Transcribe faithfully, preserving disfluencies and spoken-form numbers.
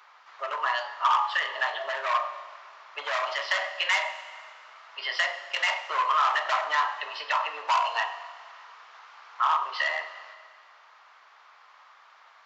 Và lúc này đó xuất hiện cái này trong đây rồi. Bây giờ mình sẽ set cái nét, mình sẽ set cái nét tường nó là nét động nha, thì mình sẽ chọn cái viewport này. Đó, mình sẽ